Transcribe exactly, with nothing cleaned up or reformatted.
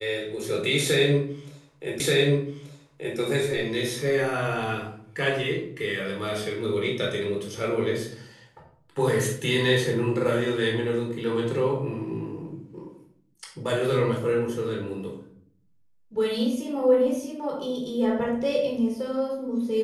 el Museo Thyssen. en Thyssen. Entonces, en esa calle, que además es muy bonita, tiene muchos árboles, pues tienes en un radio de menos de un kilómetro mm, varios de los mejores museos del mundo. Buenísimo, buenísimo. Y, y aparte en esos museos